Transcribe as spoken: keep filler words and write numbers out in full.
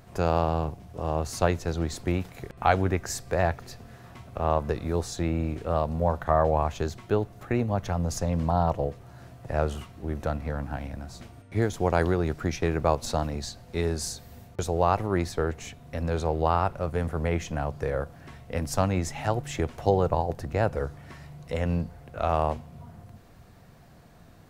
Uh, uh, sites as we speak. I would expect uh, that you'll see uh, more car washes built pretty much on the same model as we've done here in Hyannis. Here's what I really appreciated about Sonny's is there's a lot of research and there's a lot of information out there, and Sonny's helps you pull it all together. And uh,